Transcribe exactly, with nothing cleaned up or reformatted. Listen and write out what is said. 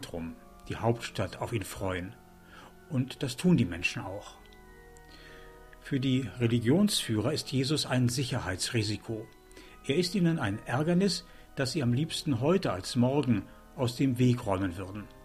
drum, die Hauptstadt, auf ihn freuen. Und das tun die Menschen auch. Für die Religionsführer ist Jesus ein Sicherheitsrisiko. Er ist ihnen ein Ärgernis, das sie am liebsten heute als morgen aus dem Weg räumen würden.